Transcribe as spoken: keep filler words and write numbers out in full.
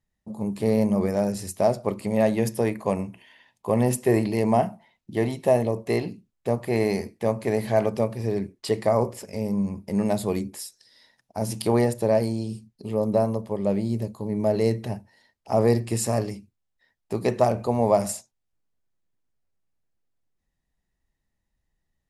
¿Con qué novedades estás? Porque mira, yo estoy con, con este dilema y ahorita en el hotel tengo que, tengo que dejarlo, tengo que hacer el checkout en, en unas horitas. Así que voy a estar ahí rondando por la vida con mi maleta a ver qué sale. ¿Tú qué tal? ¿Cómo vas?